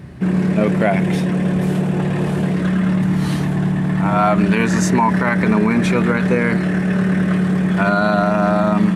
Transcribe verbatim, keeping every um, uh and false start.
No cracks. Um, there's a small crack in the windshield right there. Um,